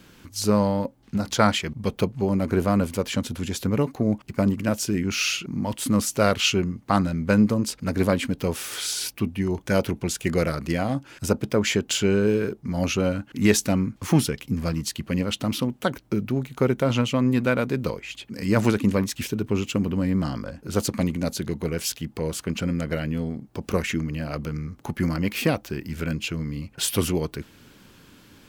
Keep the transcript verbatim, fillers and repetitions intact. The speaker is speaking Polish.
co na czasie, bo to było nagrywane w dwa tysiące dwudziestym roku i pan Ignacy już mocno starszym panem będąc, nagrywaliśmy to w studiu Teatru Polskiego Radia, zapytał się, czy może jest tam wózek inwalidzki, ponieważ tam są tak długie korytarze, że on nie da rady dojść. Ja wózek inwalidzki wtedy pożyczyłem od mojej mamy, za co pan Ignacy Gogolewski po skończonym nagraniu poprosił mnie, abym kupił mamie kwiaty i wręczył mi sto złotych.